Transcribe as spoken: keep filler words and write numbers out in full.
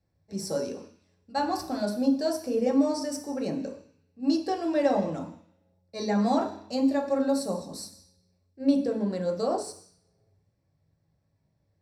episodio. Vamos con los mitos que iremos descubriendo. Mito número uno. El amor entra por los ojos. Mito número dos.